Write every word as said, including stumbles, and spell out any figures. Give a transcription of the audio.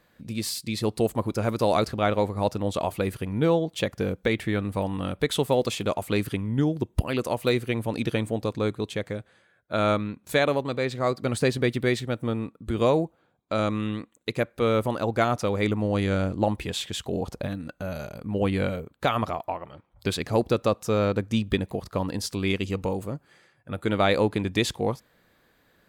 Die is, die is heel tof, maar goed, daar hebben we het al uitgebreider over gehad in onze aflevering nul. Check de Patreon van uh, Pixel Vault als je de aflevering nul, de pilot aflevering van Iedereen Vond Dat Leuk, wil checken. Um, verder wat me bezighoudt, ik ben nog steeds een beetje bezig met mijn bureau. Um, ik heb uh, van Elgato hele mooie lampjes gescoord en uh, mooie camera-armen. Dus ik hoop dat, dat, uh, dat ik die binnenkort kan installeren hierboven. En dan kunnen wij ook in de Discord